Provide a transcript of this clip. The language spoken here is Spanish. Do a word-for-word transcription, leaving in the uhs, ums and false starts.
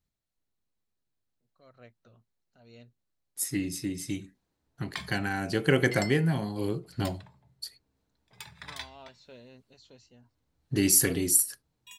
Correcto, está bien. Sí, sí, sí. Aunque Canadá, yo creo que también, no, no. Sí. No, eso es, es Suecia. Listo, listo.